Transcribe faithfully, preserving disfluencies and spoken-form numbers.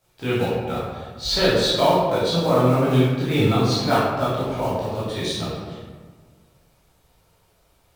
Du är borta. Sällskapet som bara några minuter innan skrattat och pratat och tystnat.